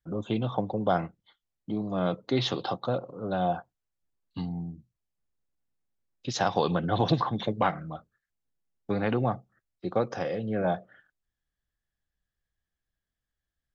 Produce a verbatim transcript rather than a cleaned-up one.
đôi khi nó không công bằng. Nhưng mà cái sự thật á là ừm, cái xã hội mình nó vốn không công bằng mà, Phương thấy đúng không? Thì có thể như là